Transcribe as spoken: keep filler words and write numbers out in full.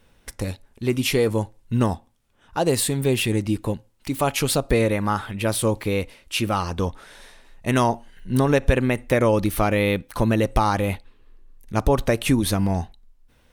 Le dicevo no. Adesso invece le dico ti faccio sapere, ma già so che ci vado. E no, non le permetterò di fare come le pare. La porta è chiusa mo.